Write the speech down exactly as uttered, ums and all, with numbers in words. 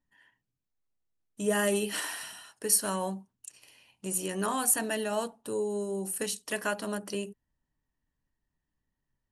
E aí, o pessoal dizia, nossa, é melhor tu fech- trancar tua matrícula